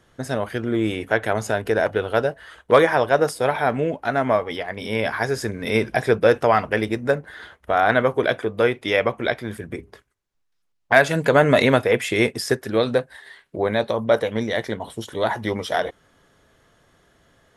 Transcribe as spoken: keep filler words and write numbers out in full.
مثلا واخد لي فاكهه مثلا كده قبل الغدا، واجي على الغدا الصراحه مو انا ما يعني ايه، حاسس ان ايه الاكل الدايت طبعا غالي جدا، فانا باكل اكل الدايت يعني باكل الاكل اللي في البيت، علشان كمان ما ايه ما تعبش ايه الست الوالده، وانها تقعد بقى تعمل لي اكل مخصوص لوحدي ومش عارف